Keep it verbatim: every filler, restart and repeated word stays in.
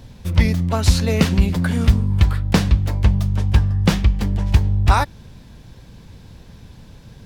Вбит последний крюк.